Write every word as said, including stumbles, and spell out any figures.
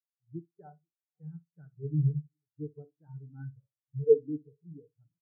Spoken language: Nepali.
गीतका प्याजका धेरै हुन् जो बच्चाहरूमा मेरो लोकप्रिय छन्।